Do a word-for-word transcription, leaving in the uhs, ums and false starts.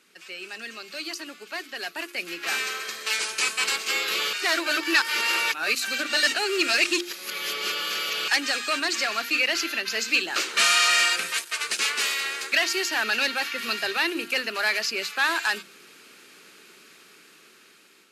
I Manuel Montoya s'han ocupat de la part tècnica. Àngel Comas, Jaume Figueras i Francesc Vila. Gràcies a Manuel Vázquez Montalbán, Miquel de Moragas i Espà,